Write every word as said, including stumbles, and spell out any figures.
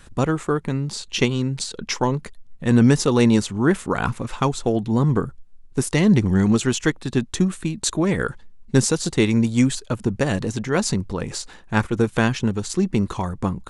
butter firkins, chains, a trunk, and a miscellaneous riffraff of household lumber. The standing room was restricted to two feet square, necessitating the use of the bed as a dressing place after the fashion of a sleeping car bunk.